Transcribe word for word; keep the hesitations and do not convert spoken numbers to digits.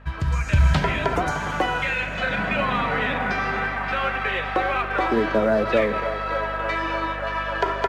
Alright, so